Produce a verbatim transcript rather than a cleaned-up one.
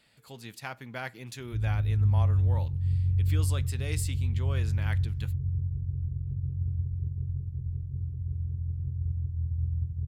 difficulty of tapping back into that in the modern world. It feels like today seeking joy is an act of def-